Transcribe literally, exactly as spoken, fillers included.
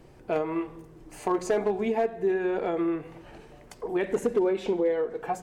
Um, for example, we had the um, we had the situation where a customer